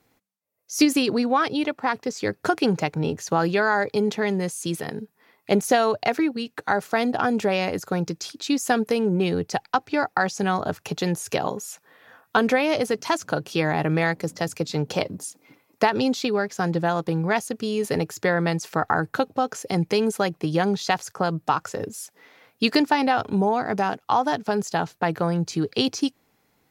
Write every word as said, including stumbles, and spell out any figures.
Susie, we want you to practice your cooking techniques while you're our intern this season. And so every week, our friend Andrea is going to teach you something new to up your arsenal of kitchen skills. Andrea is a test cook here at America's Test Kitchen Kids. That means she works on developing recipes and experiments for our cookbooks and things like the Young Chefs Club boxes. You can find out more about all that fun stuff by going to at